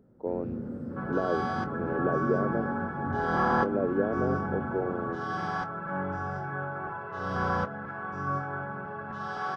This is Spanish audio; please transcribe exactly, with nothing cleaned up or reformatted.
con la, eh, la diana, con la diana o con